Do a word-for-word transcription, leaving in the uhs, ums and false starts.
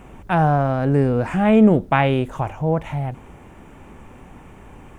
เอ่อหรือให้หนูไปขอโทษแทน